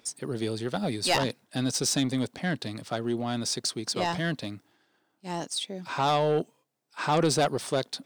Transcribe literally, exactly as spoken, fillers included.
it reveals your values, yeah. right? And it's the same thing with parenting. If I rewind the six weeks about yeah. parenting, yeah, that's true. How how does that reflect